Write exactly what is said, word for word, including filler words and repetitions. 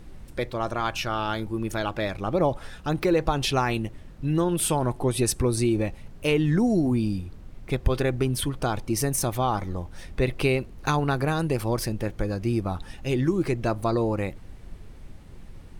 rispetto alla traccia in cui mi fai la perla, però anche le punchline non sono così esplosive. È lui che potrebbe insultarti senza farlo, perché ha una grande forza interpretativa, è lui che dà valore